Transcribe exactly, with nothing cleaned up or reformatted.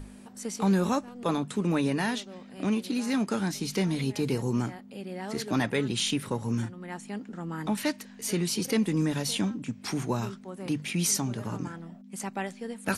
En Europe, pendant tout le Moyen-Âge, on utilisait encore un système hérité des Romains. C'est ce qu'on appelle les chiffres romains. En fait, c'est le système de numération du pouvoir, des puissants de Rome.